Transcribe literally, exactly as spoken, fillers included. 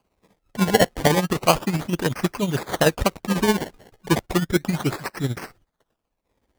Diese Abteilung befasste sich mit der Entwicklung des Zeittaktinus und des Printer-Giger-Systems.